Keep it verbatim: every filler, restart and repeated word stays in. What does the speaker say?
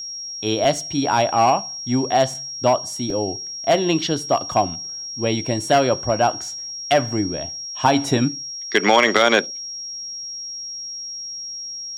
aspirus dot co, and linkshirs dot com, where you can sell your products everywhere. Hi, Tim. Good morning, Bernard.